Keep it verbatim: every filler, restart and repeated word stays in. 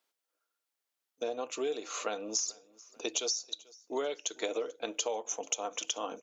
They're not really friends, they just work together and talk from time to time.